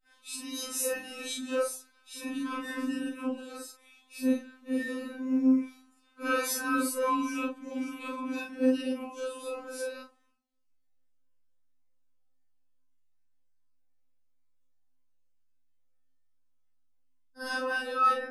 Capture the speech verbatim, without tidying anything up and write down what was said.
Şimdi seninle yaşayacağız. Şimdi matematiğini olacağız. İşte öğretmen arasında olacak. Yolculukla bu matematiğini olacağız o zaman mesela. Ha, ben de